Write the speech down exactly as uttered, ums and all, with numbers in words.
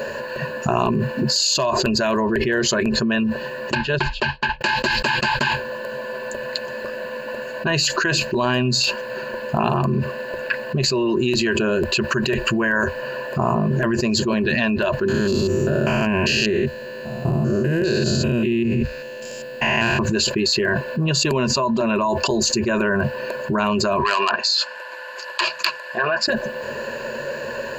um, it softens out over here, so I can come in and just nice crisp lines. Um, makes it a little easier to, to predict where um, everything's going to end up. And uh, of this piece here, and you'll see when it's all done, it all pulls together and it rounds out real nice. And that's it.